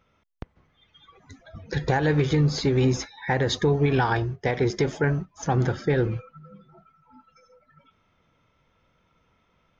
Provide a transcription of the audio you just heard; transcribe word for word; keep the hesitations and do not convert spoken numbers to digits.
The television series had a storyline that is different from the film.